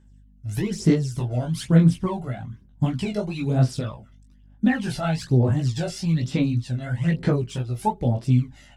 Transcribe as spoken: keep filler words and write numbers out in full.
This is the Warm Springs program on K W S O. Madras High School has just seen a change in their head coach of the football team